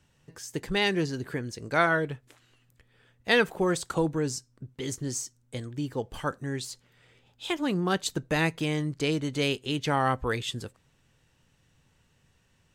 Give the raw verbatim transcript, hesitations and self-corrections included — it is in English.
the commanders of the Crimson Guard, and of course Cobra's business and legal partners, handling much the back-end, day-to-day H R operations of